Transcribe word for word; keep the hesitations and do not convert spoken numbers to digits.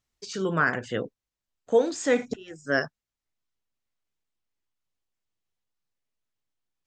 estilo Marvel. Com certeza.